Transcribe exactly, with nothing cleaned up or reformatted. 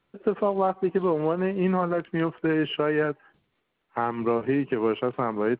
اتفاق وقتی که به عنوان این حالت میفته، شاید همراهی که باشه از همراهی